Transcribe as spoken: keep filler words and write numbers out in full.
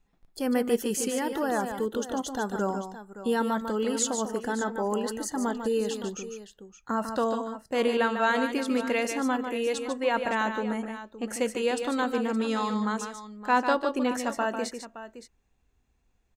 Και με τη θυσία του εαυτού του στον Σταυρό, οι αμαρτωλοί σώθηκαν από όλες τις αμαρτίες τους. Αυτό περιλαμβάνει τις μικρές αμαρτίες που διαπράττουμε εξαιτίας των αδυναμιών μας κάτω από την εξαπάτηση